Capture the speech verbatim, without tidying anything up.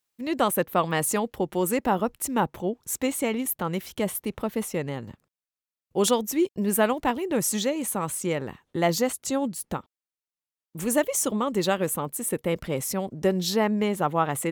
Bienvenue dans cette formation proposée par Optima Pro, spécialiste en efficacité professionnelle. Aujourd'hui, nous allons parler d'un sujet essentiel, la gestion du temps. Vous avez sûrement déjà ressenti cette impression de ne jamais avoir assez